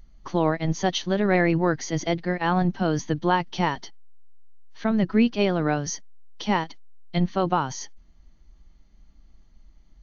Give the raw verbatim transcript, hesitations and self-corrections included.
folklore and such literary works as Edgar Allan Poe's The Black Cat. From the Greek aileros, cat, and phobos,